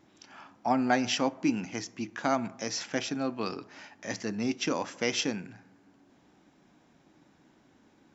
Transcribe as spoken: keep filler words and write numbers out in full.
online shopping has become as fashionable as the nature of fashion